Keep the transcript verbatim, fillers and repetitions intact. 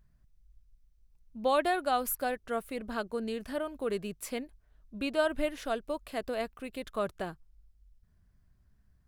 border Gavaskar ট্রফির ভাগ্য নির্ধারণ করে দিচ্ছেন বিদর্ভের স্বল্পখ্যাত এক ক্রিকেট কর্তা